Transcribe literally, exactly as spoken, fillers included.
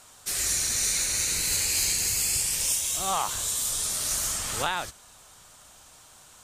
Ah, loud.